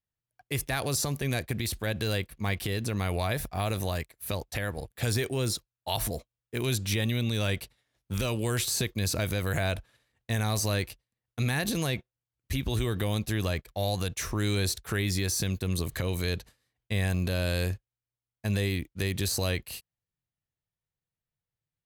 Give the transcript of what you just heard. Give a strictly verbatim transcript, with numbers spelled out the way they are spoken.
if that was something that could be spread to like my kids or my wife, I would have like felt terrible because it was awful. It was genuinely like the worst sickness I've ever had. And I was like, imagine like people who are going through like all the truest, craziest symptoms of COVID and, uh, and they, they just like,